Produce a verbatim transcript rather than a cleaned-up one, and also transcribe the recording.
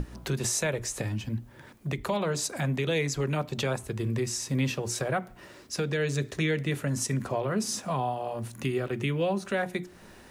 to the set extension. The colors and delays were not adjusted in this initial setup, so there is a clear difference in colors of the L E D walls graphic.